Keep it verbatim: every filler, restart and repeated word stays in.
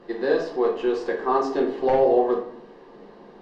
This with just a constant flow over